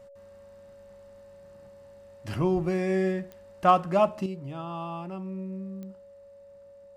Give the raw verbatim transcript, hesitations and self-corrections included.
ध्रुवे तद्गति ज्ञानम्